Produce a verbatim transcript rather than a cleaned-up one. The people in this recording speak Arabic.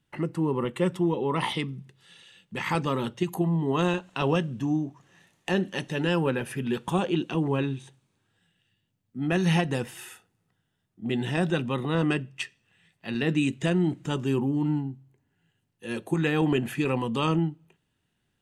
ورحمة وبركاته، وأرحب بحضراتكم، وأود أن أتناول في اللقاء الأول ما الهدف من هذا البرنامج الذي تنتظرون كل يوم في رمضان،